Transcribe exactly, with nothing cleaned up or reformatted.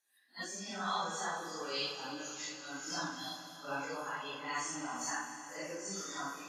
那今天呢，奥德赛作为咱们的主持主讲人，我要这个话题跟大家先聊一下，在这个基础上，